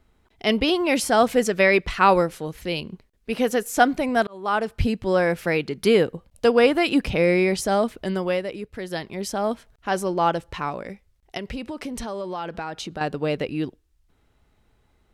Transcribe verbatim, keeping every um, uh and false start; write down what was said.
And being yourself is a very powerful thing because it's something that a lot of people are afraid to do. The way that you carry yourself and the way that you present yourself has a lot of power. And people can tell a lot about you by the way that you